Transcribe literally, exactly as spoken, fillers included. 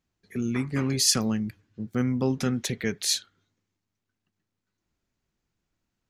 illegally selling Wimbledon tickets.